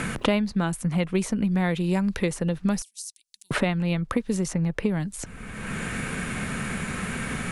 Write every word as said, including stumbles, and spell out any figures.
James Marston had recently married a young person of most respectable family and prepossessing appearance.